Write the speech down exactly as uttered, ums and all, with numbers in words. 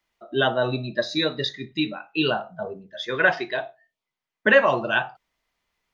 la delimitació descriptiva i la delimitació gràfica, prevaldrà